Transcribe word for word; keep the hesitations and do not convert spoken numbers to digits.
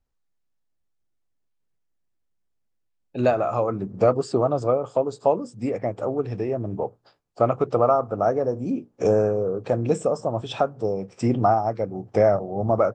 لا لا، هقول لك ده. بصي، وانا صغير خالص خالص دي كانت اول هديه من بابا. فانا كنت بلعب بالعجله دي. آه، كان لسه اصلا ما فيش حد كتير معاه عجل وبتاع، وهما بقى